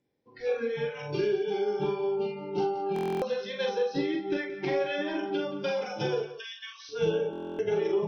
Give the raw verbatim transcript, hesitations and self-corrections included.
Quererte, no sé si necesite quererte o perderte, yo sé, querido.